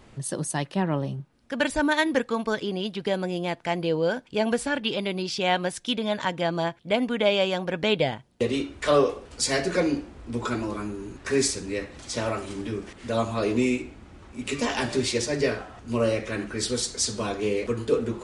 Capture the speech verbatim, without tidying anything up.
seusai caroling. Kebersamaan berkumpul ini juga mengingatkan dewa yang besar di Indonesia meski dengan agama dan budaya yang berbeda. Jadi kalau saya itu kan bukan orang Kristen ya, saya orang Hindu. Dalam hal ini kita antusias saja merayakan Christmas sebagai bentuk dukungan